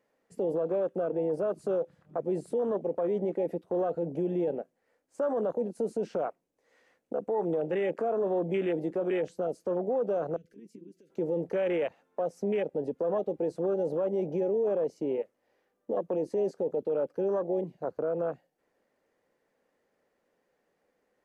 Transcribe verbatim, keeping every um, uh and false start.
возлагают на организацию оппозиционного проповедника Фетхуллаха Гюлена. Сам он находится в США. Напомню, Андрея Карлова убили в декабре две тысячи шестнадцатого года на открытии выставки в Анкаре. Посмертно дипломату присвоено звание Героя России. Ну а полицейского, который открыл огонь, охрана